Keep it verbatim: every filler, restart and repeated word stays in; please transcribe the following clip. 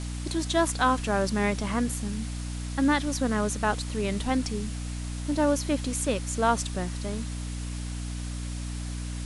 It was just after I was married to Hanson, and that was when I was about three and twenty, and I was fifty-six last birthday.